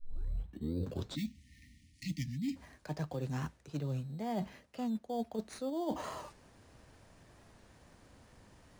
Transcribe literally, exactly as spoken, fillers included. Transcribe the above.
こっち肩がね、肩こりがひどいんで、肩甲骨を